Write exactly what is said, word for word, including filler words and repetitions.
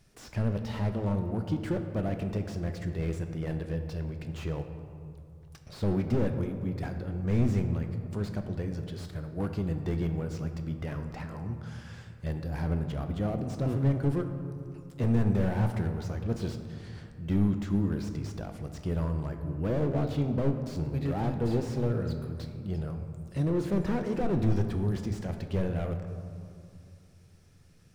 It's kind of a tag-along worky trip, but I can take some extra days at the end of it and we can chill. So we did. We, we had an amazing, like, first couple days of just kind of working and digging what it's like to be downtown and uh, having a jobby job and stuff in Vancouver. And then thereafter it was like, let's just do touristy stuff. Let's get on like whale watching boats and we drive the Whistler and, you know. And it was fantastic. You got to do the touristy stuff to get it out of